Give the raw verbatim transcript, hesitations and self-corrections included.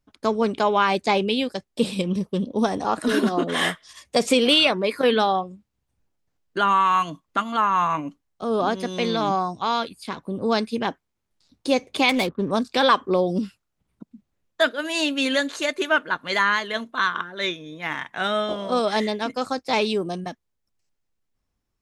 กระวนกระวายใจไม่อยู่กับเกมเลยคุณอ้วนอ้อเคยลองแล้วแต่ซีรีส์ยังไม่เคยลองลองต้องลองเอออือ้อจะไปมลองอ้ออิจฉาคุณอ้วนที่แบบเครียดแค่ไหนคุณอ้วนก็หลับลงแต่ก็มีมีเรื่องเครียดที่แบบหลับไม่ได้เรื่องปลาอะไรอย่างเงี้ยเออเออเอออันนั้นอ้อก็เข้าใจอยู่มันแบบ